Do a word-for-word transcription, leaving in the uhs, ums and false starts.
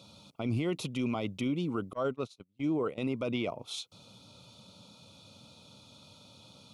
I'm here to do my duty regardless of you or anybody else.